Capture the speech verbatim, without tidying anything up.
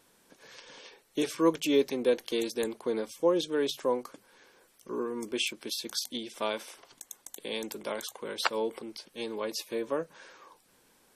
If rook g eight in that case, then queen f four is very strong. Bishop e six, e five, and the dark squares are opened in white's favor.